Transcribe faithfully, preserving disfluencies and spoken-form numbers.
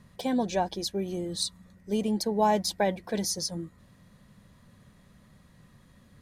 Camel jockeys were used, leading to widespread criticism.